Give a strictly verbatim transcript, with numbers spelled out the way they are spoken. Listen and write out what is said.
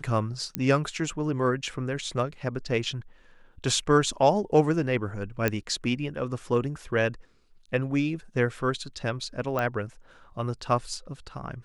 comes, the youngsters will emerge from their snug habitation, disperse all over the neighborhood by the expedient of the floating thread, and weave their first attempts at a labyrinth on the tufts of time.